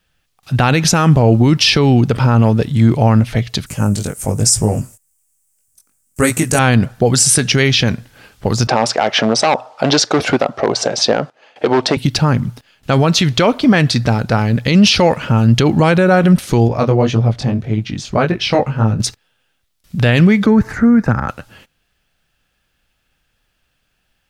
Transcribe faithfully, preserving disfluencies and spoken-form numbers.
that example would show the panel that you are an effective candidate for this role. Break it down. What was the situation? What was the task, action, result? And just go through that process, yeah? It will take you time. Now, once you've documented that down in shorthand, don't write it out in full, otherwise you'll have ten pages. Write it shorthand. Then we go through that.